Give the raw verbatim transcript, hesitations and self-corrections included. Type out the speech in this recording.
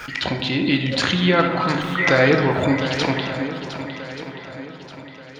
tronqué et du triacontaèdre rhombique tronqué.